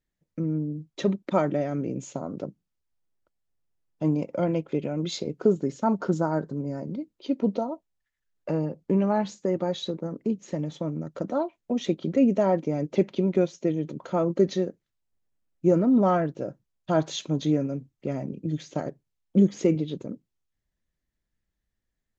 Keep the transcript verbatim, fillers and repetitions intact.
Hmm, çabuk parlayan bir insandım. Hani örnek veriyorum, bir şeye kızdıysam kızardım yani. Ki bu da e, üniversiteye başladığım ilk sene sonuna kadar o şekilde giderdi yani. Tepkimi gösterirdim. Kavgacı yanım vardı. Tartışmacı yanım yani yüksel, yükselirdim.